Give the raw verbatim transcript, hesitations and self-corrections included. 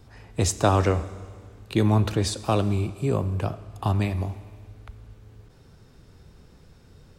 Estaĵo, kiu montris al mi iom da amemo.